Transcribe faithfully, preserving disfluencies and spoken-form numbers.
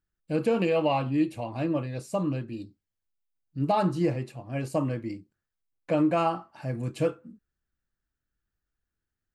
又將你嘅話語藏喺我哋嘅心裏邊，唔單止係藏喺心裏邊，更加係活出